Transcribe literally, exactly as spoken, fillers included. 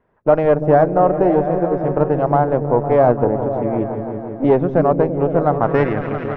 La Universidad del Norte yo siento que siempre ha tenido más el enfoque al derecho civil y eso se nota incluso en las materias.